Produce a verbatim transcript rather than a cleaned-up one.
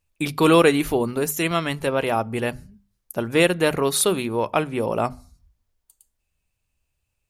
Il colore di fondo è estremamente variabile, dal verde al rosso vivo al viola.